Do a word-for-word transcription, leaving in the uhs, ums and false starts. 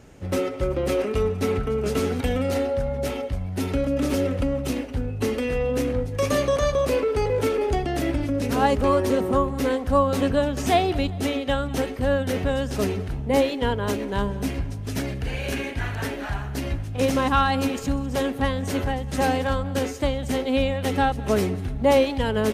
I go to the phone and call the girl, say meet me down the curly pearls, going nay na na na. In my high heel shoes and fancy fat, tried on the stairs and hear the cab going nay na na